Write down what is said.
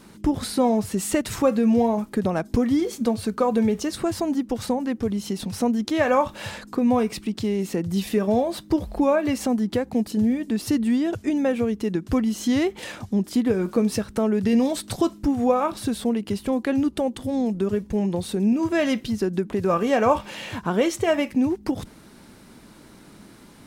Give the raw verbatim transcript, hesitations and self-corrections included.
pour cent, c'est sept fois de moins que dans la police. Dans ce corps de métier, soixante-dix pour cent des policiers sont syndiqués. Alors, comment expliquer cette différence ? Pourquoi les syndicats continuent de séduire une majorité de policiers ? Ont-ils, comme certains le dénoncent, trop de pouvoir ? Ce sont les questions auxquelles nous tenterons de répondre dans ce nouvel épisode de Plaidoirie. Alors, restez avec nous pour